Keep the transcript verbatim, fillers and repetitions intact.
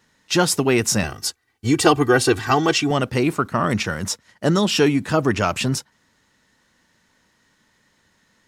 Just the way it sounds. You tell Progressive how much you want to pay for car insurance, and they'll show you coverage options